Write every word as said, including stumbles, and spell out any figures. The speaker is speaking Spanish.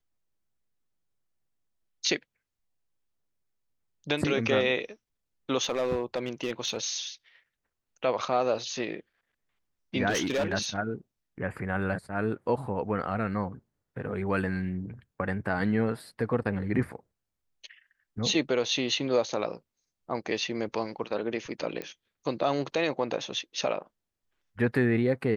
Sí, dentro Sí, de en plan, que lo salado también tiene cosas trabajadas, sí, ya, y, y la industriales. sal, y al final la sal, ojo, bueno, ahora no, pero igual en cuarenta años te cortan el grifo, ¿no? Sí, pero sí, sin duda salado. Aunque sí me puedan cortar el grifo y tal, es. Con- Aún teniendo en cuenta eso, sí, salado. Yo te diría que